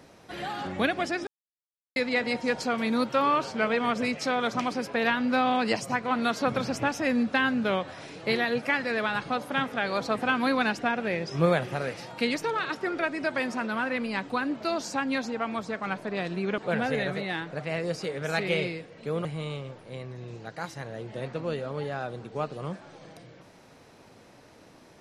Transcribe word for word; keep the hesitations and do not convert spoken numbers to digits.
Bueno, pues es día dieciocho minutos, lo habíamos dicho, lo estamos esperando, ya está con nosotros, está sentando el alcalde de Badajoz, Fran Fragoso. Fran, muy buenas tardes. Muy buenas tardes. Que yo estaba hace un ratito pensando, madre mía, ¿cuántos años llevamos ya con la Feria del Libro? Bueno, madre sí, gracias, mía. Gracias a Dios, sí, es verdad sí. que, que uno en, en la casa, en el ayuntamiento, pues llevamos ya veinticuatro, ¿no?